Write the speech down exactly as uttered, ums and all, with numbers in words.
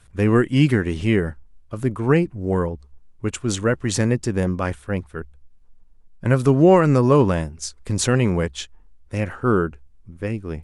They were eager to hear of the great world which was represented to them by Frankfurt, and of the war in the lowlands, concerning which they had heard vaguely.